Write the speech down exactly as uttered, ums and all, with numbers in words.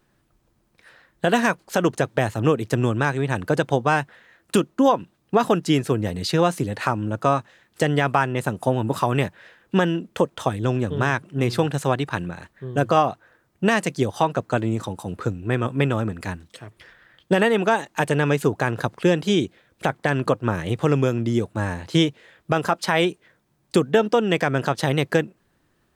แล้วถ้าหากสรุปจากแบบสำรวจอีกจำนวนมากพี่ถันก็จะพบว่าจุดร่วมว่าคนจีนส่วนใหญ่เนี่ยเชื่อว่าศีลธรรมแล้วก็จรรยาบรรณในสังคมของพวกเขาเนี่ยมันถดถอยลงอย่างมากในช่วงทศวรรษที่ผ่านมาแล้วก็น่าจะเกี่ยวข้องกับกรณีของของผึ่งไม่ไม่น้อยเหมือนกันครับและนั่นเองก็อาจจะนำไปสู่การขับเคลื่อนที่ผลักดันกฎหมายพลเมืองดีออกมาที่บังคับใช้จุดเริ่มต้นในการบังคับใช้เนี่ยเกิด